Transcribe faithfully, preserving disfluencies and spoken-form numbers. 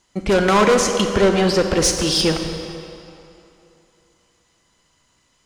Entre honores y premios de prestigio.